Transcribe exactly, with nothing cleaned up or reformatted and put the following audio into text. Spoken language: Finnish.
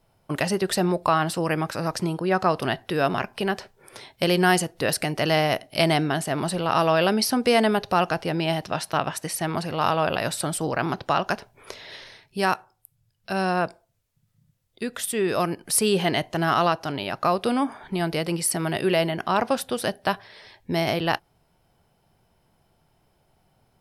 on käsityksen mukaan suurimmaksi osaksi niin kuin jakautuneet työmarkkinat. Eli naiset työskentelee enemmän semmoisilla aloilla, missä on pienemmät palkat ja miehet vastaavasti semmoisilla aloilla, jossa on suuremmat palkat. Ja ö, yksi syy on siihen, että nämä alat on niin jakautunut, niin on tietenkin semmoinen yleinen arvostus, että meillä